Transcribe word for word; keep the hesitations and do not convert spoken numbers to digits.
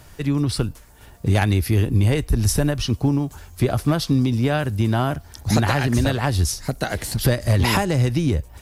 ونوصل يعني في نهاية السنة باش نكونوا في اثناش مليار دينار من, من العجز، حتى أكثر. فالحالة هذه